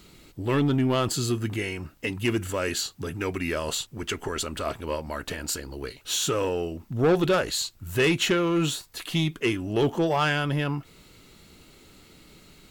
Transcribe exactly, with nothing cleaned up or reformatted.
learn the nuances of the game, and give advice like nobody else, which of course I'm talking about Martin Saint Louis. So roll the dice. They chose to keep a local eye on him.